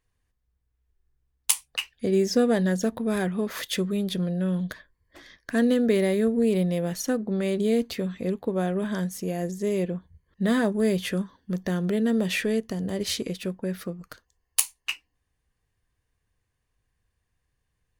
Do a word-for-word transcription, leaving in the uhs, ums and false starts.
Erizooba nihaza kuba hariho obufuki bwingi munonga kandi embeera y'obwire neebaasa kuguma eri etyo erikubarwa ahansi ya zeero n'ahabw'ekyo mutambure n'amashweta narishi eky'okwefubika.